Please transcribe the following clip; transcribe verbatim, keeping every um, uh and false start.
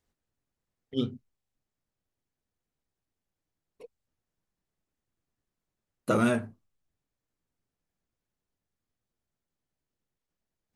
مم. تمام.